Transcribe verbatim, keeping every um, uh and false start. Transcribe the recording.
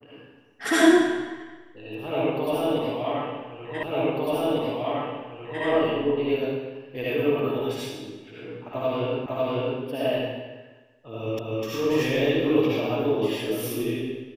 呃，它有高三的小二，呃，它有高三的小二，呃，高二也不也也没有任何的事故，就是他当时他当时在呃说学六个小时，他跟我学了四个月。